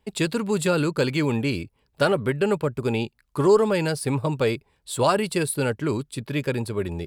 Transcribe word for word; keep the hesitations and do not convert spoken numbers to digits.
చతుర్భుజాలు కలిగి ఉండి, తన బిడ్డను పట్టుకుని క్రూరమైన సింహంపై స్వారీ చేస్తున్నట్లు చిత్రీకరించబడింది.